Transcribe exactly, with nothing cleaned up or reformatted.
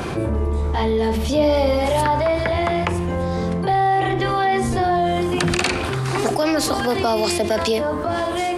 Alla fiera dell'Est, per due soldi. Pourquoi ma soeur peut pas avoir ses papiers?